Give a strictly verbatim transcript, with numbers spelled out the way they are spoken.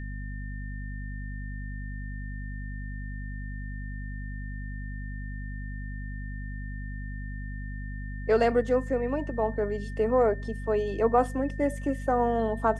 Eu lembro de um filme muito bom que eu vi de terror, que foi. Eu gosto muito desses que são fatos